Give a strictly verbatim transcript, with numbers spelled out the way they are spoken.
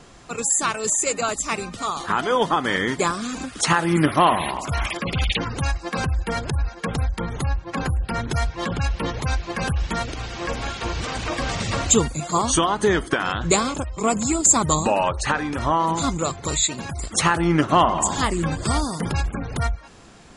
رو سر و صدا ترین ها، همه و همه در ترین ها. جمعه ها ساعت هفده در رادیو سبا با ترین ها همراه باشید. ترین ها ترین ها